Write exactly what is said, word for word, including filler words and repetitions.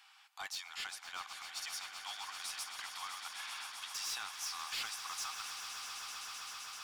один и шесть миллиардов инвестиций в долларах, естественно, криптовалюта. пятьдесят шесть процентов